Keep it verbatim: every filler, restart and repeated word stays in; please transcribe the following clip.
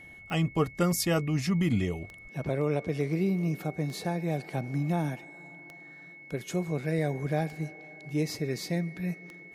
a importância do jubileu. La parola pellegrini fa pensare al camminare, perciò vorrei augurarvi di essere sempre